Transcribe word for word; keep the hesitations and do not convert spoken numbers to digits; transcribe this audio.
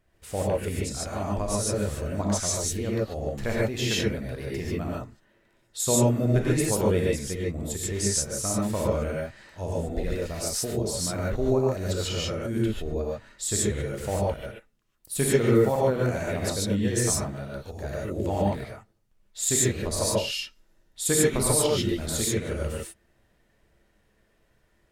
Farten finns anpassade för maxhastighet om trettio kilometer i timmen. Som mopedist har vi vägstrikt mot cyklister samt förare av moped klass två som är på eller ska köra ut på cykelöverfarter. Cykelöverfarter är ganska nya i samhället och är ovanliga. Cykelpassage. Cykelpassage liknar cykelöverfarter.